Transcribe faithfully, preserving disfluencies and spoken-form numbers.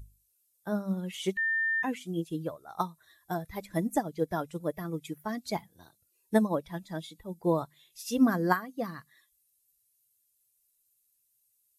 呃，十二十年前有了哦，呃，他很早就到中国大陆去发展了。那么我常常是透过喜马拉雅